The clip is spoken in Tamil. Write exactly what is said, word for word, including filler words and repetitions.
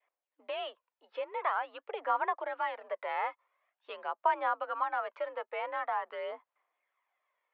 டேய், என்னடா இப்படி கவனக்குறைவா இருந்துட்ட? எங்க அப்பா ஞாபகமா நான் வச்சிருந்த பேனாடா அது.